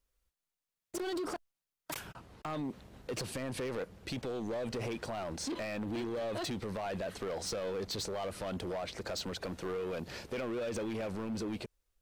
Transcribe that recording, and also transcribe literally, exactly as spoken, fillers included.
want to do clowns? Um, it's a fan favorite. People love to hate clowns, and we love to provide that thrill. So it's just a lot of fun to watch the customers come through, and they don't realize that we have rooms that we can